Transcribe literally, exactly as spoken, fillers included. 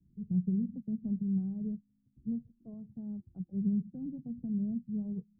Então, serviço de atenção primária, no que toca à prevenção de afastamento e ao